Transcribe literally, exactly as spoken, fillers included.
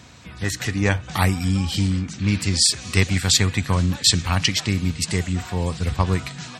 his career, that is he made his debut for Celtic on St Patrick's Day, made his debut for the Republic